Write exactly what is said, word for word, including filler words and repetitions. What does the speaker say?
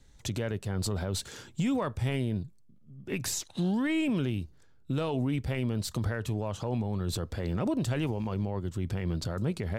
to get a council house, you are paying extremely low repayments compared to what homeowners are paying. I wouldn't tell you what my mortgage repayments are. It'd make your head